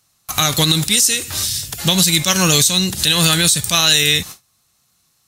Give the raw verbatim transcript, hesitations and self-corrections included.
a cuando empiece, vamos a equiparnos lo que son. Tenemos de amigos espada de